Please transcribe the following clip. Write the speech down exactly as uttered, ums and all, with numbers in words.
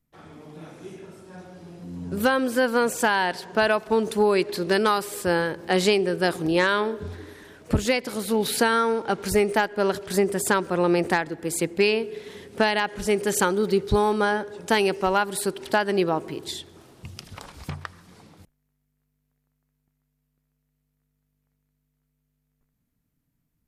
Vamos avançar para o ponto oito da nossa agenda da reunião. Projeto de resolução apresentado pela representação parlamentar do P C P para a apresentação do diploma. Tem a palavra o senhor deputado Aníbal Pires.